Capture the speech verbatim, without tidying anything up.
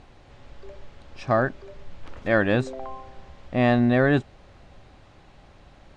chart. There it is. And there it is.